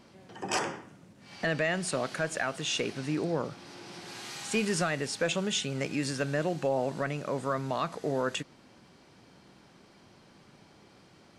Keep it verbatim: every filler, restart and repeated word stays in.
And a bandsaw cuts out the shape of the ore. Steve designed a special machine that uses a metal ball running over a mock ore to